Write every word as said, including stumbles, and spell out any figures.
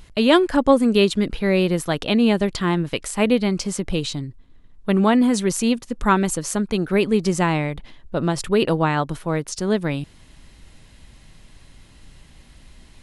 A young couple's engagement period is like any other time of excited anticipation, when one has received the promise of something greatly desired, but must wait a while before its delivery.